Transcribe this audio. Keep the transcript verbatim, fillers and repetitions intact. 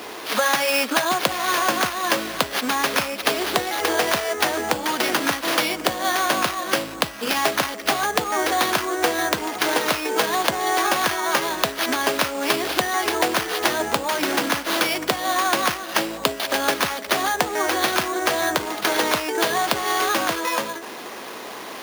Твои глаза, навеки светло, это будет навсегда. Я так тону, тону, тону в твои глаза. Молю и знаю, мы с тобою навсегда. Что так тону, тону, тону в твои глаза.